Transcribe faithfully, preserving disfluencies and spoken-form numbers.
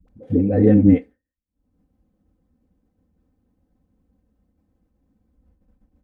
الايام دي.